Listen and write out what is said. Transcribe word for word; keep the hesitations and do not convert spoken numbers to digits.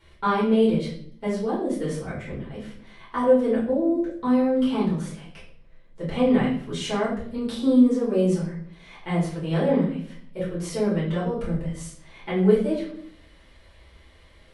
I made it, as well as this larger knife, out of an old iron candlestick. The penknife was sharp and keen as a razor. As for the other knife, it would serve a double purpose, and with it